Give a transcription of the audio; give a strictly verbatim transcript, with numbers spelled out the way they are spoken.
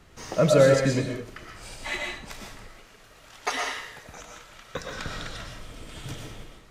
I'm sorry, excuse me.